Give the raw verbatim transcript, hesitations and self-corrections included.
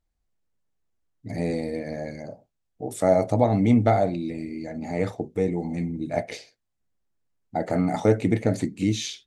آه، فطبعا مين بقى اللي يعني هياخد باله من الاكل؟ كان اخويا الكبير كان في الجيش،